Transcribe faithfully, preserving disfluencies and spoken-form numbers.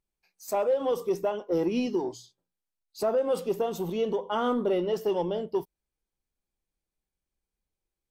Sabemos que están heridos. Sabemos que están sufriendo hambre en este momento.